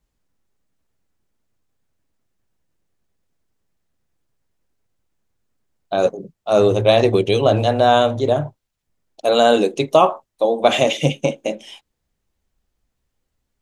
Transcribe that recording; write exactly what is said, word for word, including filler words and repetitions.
ờ ừ, thật ra thì buổi trước là anh, anh ờ, gì đó, anh uh, lượt TikTok câu vài